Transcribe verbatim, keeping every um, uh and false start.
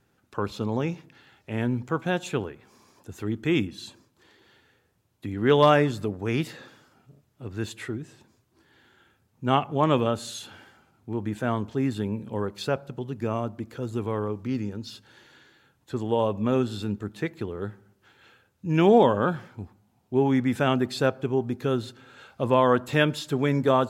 personally and perpetually. The three P's. Do you realize the weight of this truth? Not one of us will be found pleasing or acceptable to God because of our obedience to the law of Moses in particular, nor will we be found acceptable because of our attempts to win God's